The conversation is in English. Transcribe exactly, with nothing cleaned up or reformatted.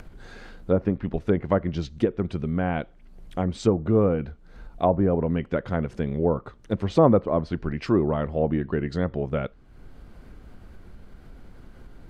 that I think people think if I can just get them to the mat, I'm so good, I'll be able to make that kind of thing work. And for some, that's obviously pretty true. Ryan Hall would be a great example of that.